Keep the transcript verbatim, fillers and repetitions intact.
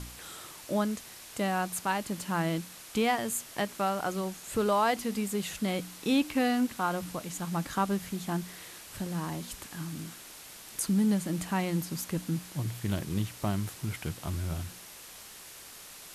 Und der zweite Teil, der ist etwas, also für Leute, die sich schnell ekeln, gerade vor, ich sag mal, Krabbelfiechern, vielleicht ähm, zumindest in Teilen zu skippen. Und vielleicht nicht beim Frühstück anhören.